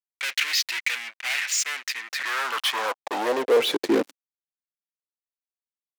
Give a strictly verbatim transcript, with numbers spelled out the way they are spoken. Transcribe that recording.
patristic and biocentine theology at the University of